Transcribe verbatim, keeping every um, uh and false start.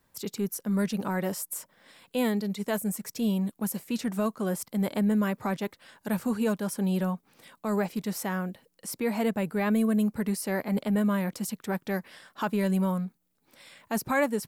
Institute's Emerging Artists, and in two thousand sixteen was a featured vocalist in the M M I project Refugio del Sonido, or Refuge of Sound, spearheaded by Grammy-winning producer and M M I artistic director Javier Limon. As part of this